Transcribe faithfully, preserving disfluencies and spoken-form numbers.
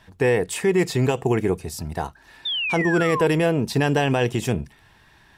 그때 최대 증가폭을 기록했습니다. 한국은행에 따르면 지난달 말 기준